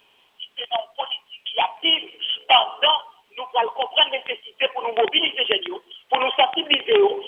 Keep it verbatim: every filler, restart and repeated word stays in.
c'est un politique qui active. Pendant, nous allons comprendre la nécessité pour nous mobiliser les jeunes, pour nous sensibiliser,